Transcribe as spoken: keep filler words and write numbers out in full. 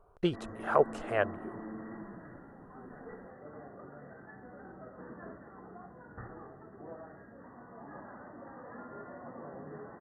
Beat me, how can you?